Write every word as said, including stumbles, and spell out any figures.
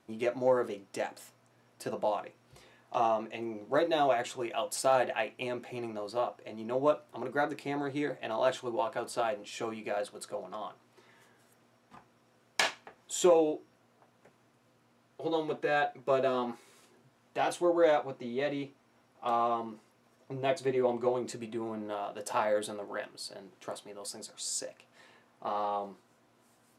You get more of a depth to the body. Um, and right now, actually, outside, I am painting those up. And you know what? I'm going to grab the camera here, and I'll actually walk outside and show you guys what's going on. So, hold on with that, but um, that's where we're at with the Yeti. Um, in the next video, I'm going to be doing uh, the tires and the rims, and trust me, those things are sick. Um,